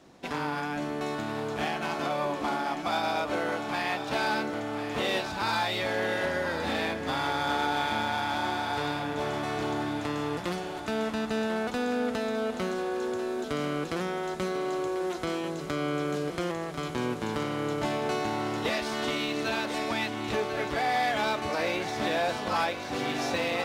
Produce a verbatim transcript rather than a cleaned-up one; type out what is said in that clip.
And I know my mother's mansion is higher than mine. Yes, Jesus went to prepare a place just like she said.